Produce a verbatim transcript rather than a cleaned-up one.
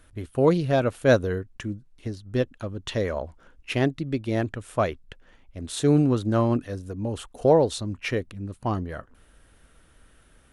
Before he had a feather to his bit of a tail, Shanty began to fight, and soon was known as the most quarrelsome chick in the farmyard.